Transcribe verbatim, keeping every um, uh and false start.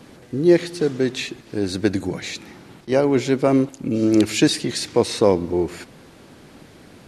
Nie chcę być zbyt głośny. Ja używam wszystkich sposobów.